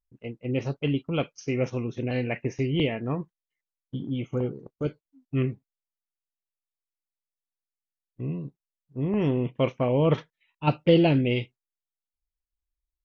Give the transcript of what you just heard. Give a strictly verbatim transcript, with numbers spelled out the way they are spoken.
en, en esa película pues, se iba a solucionar en la que seguía, ¿no? Y, y fue, fue, mm, mm, mm, por favor, apélame.